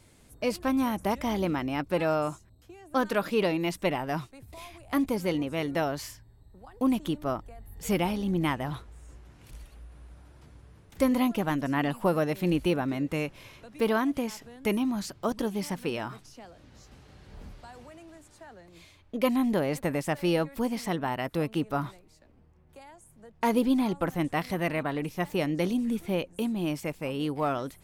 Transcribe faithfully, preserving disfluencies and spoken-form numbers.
España ataca a Alemania, pero otro giro inesperado. Antes del nivel dos, un equipo será eliminado. Tendrán que abandonar el juego definitivamente, pero antes tenemos otro desafío. Ganando este desafío puedes salvar a tu equipo. Adivina el porcentaje de revalorización del índice M S C I World